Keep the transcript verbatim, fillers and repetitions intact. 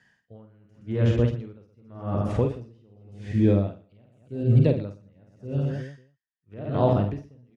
Und wir sprechen über das Thema Vollversicherung für Ärzte, niedergelassene Ärzte, werden auch ein bisschen